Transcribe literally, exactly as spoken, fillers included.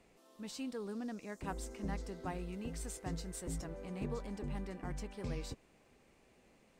Machined aluminum ear cups connected by a unique suspension system enable independent articulation.